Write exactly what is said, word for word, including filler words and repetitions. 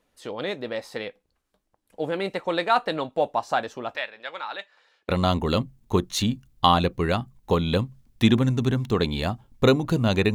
deve essere ovviamente collegata e non può passare sulla terra in diagonale. Ernakulam, Kochi, Alappuzha, കൊല്ലം, തിരുവനന്തപുരം തുടങ്ങിയ പ്രമുഖ നഗരങ്ങൾ